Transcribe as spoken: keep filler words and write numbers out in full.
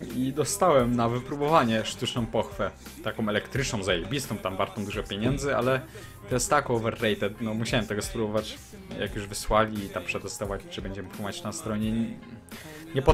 I dostałem na wypróbowanie sztuczną pochwę. Taką elektryczną, zajebistą, tam wartą dużo pieniędzy, ale to jest tak overrated. No musiałem tego spróbować, jak już wysłali i tam przetestować, czy będziemy próbować na stronie. Nie